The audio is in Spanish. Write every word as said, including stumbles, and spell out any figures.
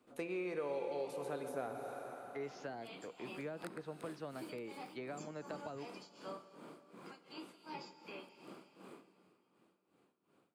compartir o, o socializar. Exacto. Y fíjate que son personas que llegan a una etapa adulta